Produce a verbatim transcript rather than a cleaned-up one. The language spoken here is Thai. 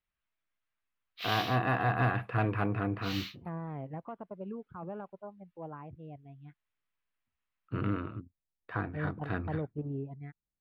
อ่าอ่าอ่าอ่าอ่าทันทันทันทันใช่แล้วก็จะไปเป็นลูกเขาแล้วเราก็ต้องเป็นตัวร้ายแทนอะไรเงี้ยอืมทันเออครับทันตตครับลกดีอันเนี้ย